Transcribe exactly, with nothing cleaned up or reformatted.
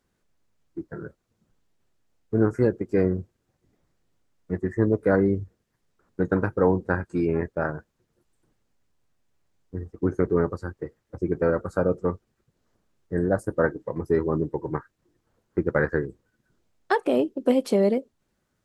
Híjole. Bueno, fíjate que me estoy diciendo que hay, no hay tantas preguntas aquí en esta, en este quiz que tú me pasaste. Así que te voy a pasar otro enlace para que podamos seguir jugando un poco más. ¿Qué te parece bien? Ok, pues es chévere.